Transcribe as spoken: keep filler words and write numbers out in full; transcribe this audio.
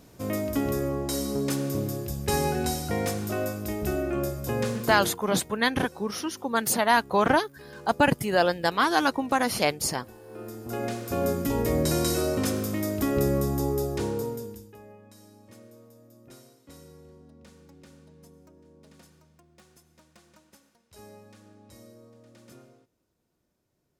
Els corresponents recursos començarà a córrer a partir de l'endemà de la compareixença.